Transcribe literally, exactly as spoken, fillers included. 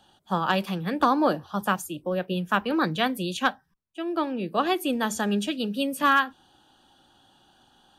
何毅婷喺黨媒《學習時報》入邊發表文章指出，中共如果喺戰略上面出現偏差，